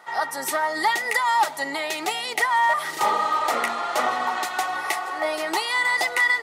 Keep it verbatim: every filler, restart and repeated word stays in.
어떤 설렘도 어떤 의미도 내게 미안하지만은